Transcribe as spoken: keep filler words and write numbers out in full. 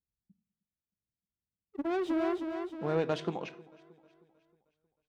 Ouais, ouais, bah, je commen je